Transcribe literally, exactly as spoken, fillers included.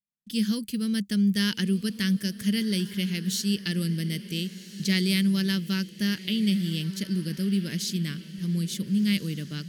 ꯀꯤ ꯍꯧꯈꯤꯕ ꯃꯇꯝꯗ ꯑꯔꯨꯕ ꯇꯥꯡꯀꯛ ꯈꯔ ꯂꯩꯈ꯭ꯔꯦ ꯍꯥꯏꯕꯁꯤ ꯑꯔꯣꯟꯕ ꯅꯠꯇꯦ꯫ ꯖꯥꯂꯤꯌꯥꯟꯋꯥꯂꯥ ꯕꯥꯒꯇ ꯑꯩꯅ ꯍꯌꯦꯡ ꯆꯠꯂꯨꯒꯗꯧꯔꯤꯕ ꯑꯁꯤꯅ ꯊꯃꯣꯏ ꯁꯣꯛꯅꯤꯡꯉꯥꯏ ꯑꯣꯏꯔꯕ